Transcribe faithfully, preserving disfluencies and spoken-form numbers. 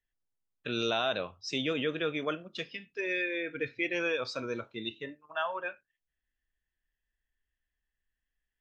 Claro, sí, yo, yo creo que igual mucha gente prefiere, de- o sea, de los que eligen una hora.